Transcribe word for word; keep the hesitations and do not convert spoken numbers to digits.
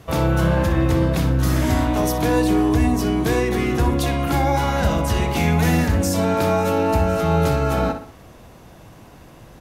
I'll spread your wings and baby, don't you cry. I'll take you inside.